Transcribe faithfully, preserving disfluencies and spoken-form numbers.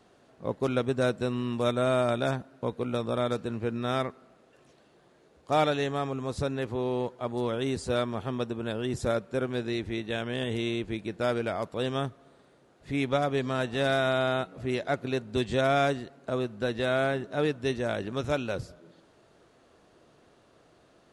وكل بدعة ضلالة وكل ضلالة في النار. قال الإمام المصنف أبو عيسى محمد بن عيسى الترمذي في جامعه في كتاب الأطعمة في باب ما جاء في أكل الدجاج أو الدجاج أو الدجاج مثلث.